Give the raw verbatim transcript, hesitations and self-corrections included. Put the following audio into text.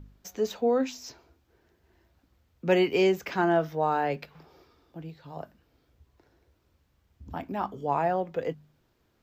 this horse, but it is kind of like, what do you call it? Like not wild, but it